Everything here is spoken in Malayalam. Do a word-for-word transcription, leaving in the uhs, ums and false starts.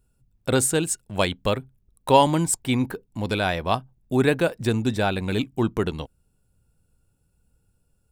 റസ്സൽസ് വൈപ്പർ, കോമൺ സ്കിങ്ക് മുതലായവ ഉരഗജന്തുജാലങ്ങളിൽ ഉൾപ്പെടുന്നു.